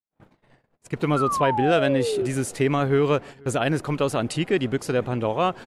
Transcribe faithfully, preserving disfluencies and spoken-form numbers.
Es gibt immer so zwei Bilder, wenn ich dieses Thema höre. Das eine kommt aus der Antike, die Büchse der Pandora.